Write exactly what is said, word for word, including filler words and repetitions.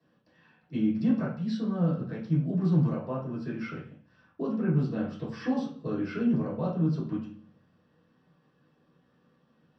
и где прописано, каким образом вырабатывается решение. Вот, например, мы знаем, что в ШОС решение вырабатывается путем